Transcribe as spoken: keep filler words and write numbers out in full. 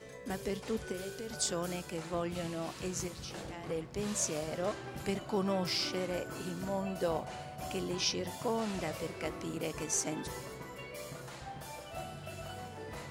ma per tutte le persone che vogliono esercitare il pensiero per conoscere il mondo che le circonda, per capire che senso